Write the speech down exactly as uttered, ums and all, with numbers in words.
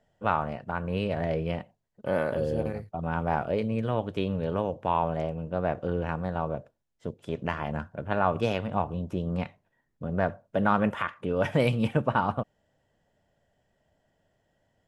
เปล่าเนี่ยตอนนี้อะไรเงี้ยอ่าเออใช่แบบประมาณแบบเอ้ยนี่โลกจริงหรือโลกปลอมอะไรมันก็แบบเออทำให้เราแบบฉุกคิดได้เนาะแบบถ้าเราแยกไม่ออกจริงๆเนี่ยเหมือนแบบไปนอนเป็นผักอยู่อะไรอย่างเงี้ยหรือเปล่า